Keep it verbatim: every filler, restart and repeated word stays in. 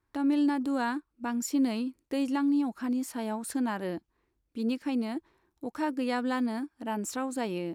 तमिलनाडुआ बांसिनै दैज्लांनि अखानि सायाव सोनारो, बिनिखायनो अखा गैयाब्लानो रानस्राव जायो।